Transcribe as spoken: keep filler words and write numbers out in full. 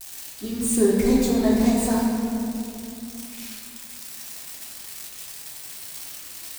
因此开出了太仓。